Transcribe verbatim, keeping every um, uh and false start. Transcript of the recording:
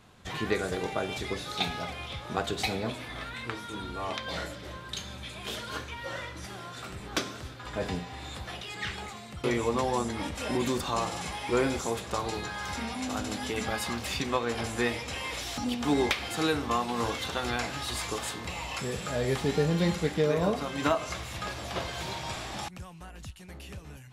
기대가 되고 빨리 찍고 싶습니다. 맞죠, 지성이 형? 그렇습니다. 파이팅. 저희 원어원 모두 다 여행을 가고 싶다고 많이 이렇게 말씀을 드린 바가 있는데 기쁘고 설레는 마음으로 촬영을 할 수 있을 것 같습니다. 네, 알겠습니다. 현장에서 뵐게요. 네, 감사합니다.